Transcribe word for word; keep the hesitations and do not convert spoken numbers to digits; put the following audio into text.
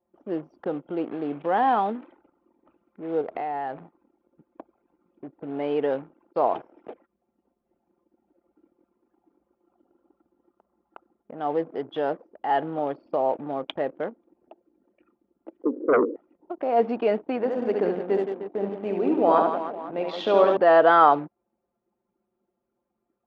is completely brown, you will add the tomato sauce. You can always adjust, add more salt, more pepper. Okay, as you can see, this is the consistency we want. Make sure that um